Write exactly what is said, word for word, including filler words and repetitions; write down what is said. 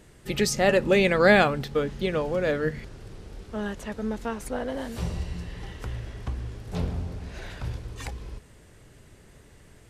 if you just had it laying around, but, you know, whatever. Well, that's how come I'm fast learner then.